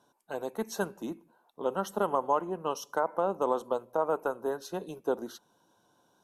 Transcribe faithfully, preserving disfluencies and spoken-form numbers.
En aquest sentit, la nostra memòria no escapa de l'esmentada tendència interdisciplinària.